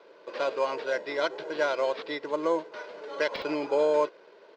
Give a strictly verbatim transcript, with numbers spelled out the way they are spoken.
ਤਾਂ ਦੁਆਨ ਸੁਸਾਇਟੀ ਅੱਠ ਹਜ਼ਾਰ ਔਰ ਸਟਰੀਟ ਵੱਲੋਂ ਟੈਕਸ ਨੂੰ ਬਹੁਤ